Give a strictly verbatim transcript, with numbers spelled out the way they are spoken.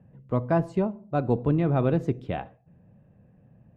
ପ୍ରକାଶ୍ୟ ବା ଗୋପନୀୟ ଭାବରେ ଶିକ୍ଷା ।